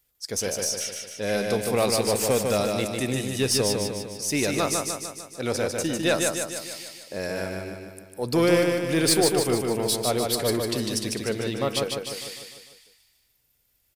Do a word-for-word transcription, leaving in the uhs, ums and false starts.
ska sägas. De får alltså vara födda nittionio som senast, eller vad säger jag, tidigast. Och då blir det svårt att få ihop om de allihop ska ha gjort tio stycken Premier League-matcher.